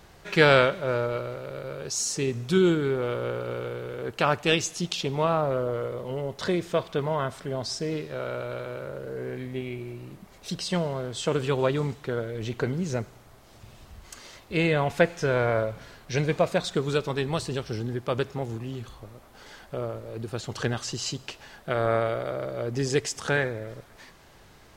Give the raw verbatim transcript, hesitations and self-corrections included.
Euh, ces deux euh, caractéristiques chez moi euh, ont très fortement influencé euh, les fictions euh, sur le Vieux Royaume que j'ai commises. Et en fait, euh, je ne vais pas faire ce que vous attendez de moi, c'est-à-dire que je ne vais pas bêtement vous lire euh, de façon très narcissique euh, des extraits euh,